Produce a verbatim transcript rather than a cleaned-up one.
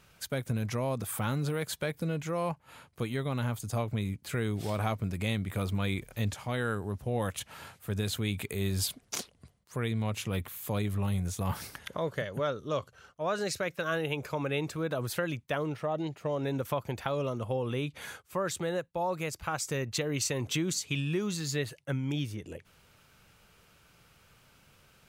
expecting a draw, the fans are expecting a draw, but you're going to have to talk me through what happened again, because my entire report for this week is pretty much like five lines long. Okay, well, look, I wasn't expecting anything coming into it. I was fairly downtrodden, throwing in the fucking towel on the whole league. First minute, ball gets past to Jerry Saint Just. He loses it immediately.